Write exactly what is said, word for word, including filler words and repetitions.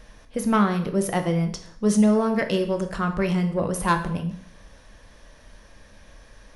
His mind, it was evident, was no longer able to comprehend what was happening.